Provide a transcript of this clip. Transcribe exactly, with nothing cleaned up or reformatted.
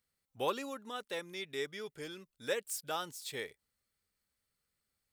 બોલિવૂડમાં તેમની debut film let's dance છે.